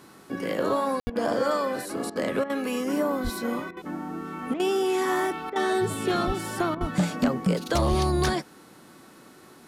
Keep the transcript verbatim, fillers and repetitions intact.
Qué bondadoso, cero envidioso, ni jactancioso. Y aunque todo no es